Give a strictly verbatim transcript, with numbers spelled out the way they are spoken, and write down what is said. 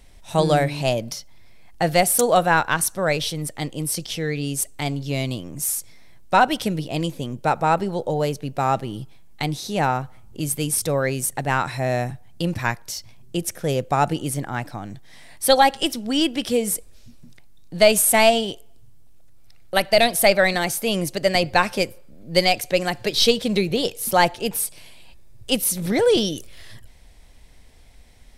hollow mm. head, a vessel of our aspirations and insecurities and yearnings. Barbie can be anything, but Barbie will always be Barbie. And here is these stories about her impact. It's clear Barbie is an icon. So, like, it's weird because they say, like, they don't say very nice things, but then they back it the next being like, but she can do this. Like, it's, it's really...